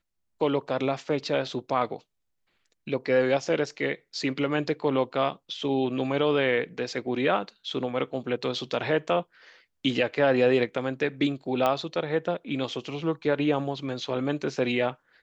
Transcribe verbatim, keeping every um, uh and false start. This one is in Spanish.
colocar la fecha de su pago. Lo que debe hacer es que simplemente coloca su número de, de seguridad, su número completo de su tarjeta y ya quedaría directamente vinculada a su tarjeta y nosotros lo que haríamos mensualmente sería